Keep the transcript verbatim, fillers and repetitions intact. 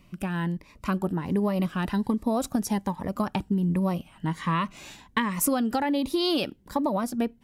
การทางกฎหมายด้วยนะคะทั้งคนโพสต์คนแชร์ต่อแล้วก็แอดมินด้วยนะคะอ่าส่วนกรณีที่เขาบอกว่าจะไป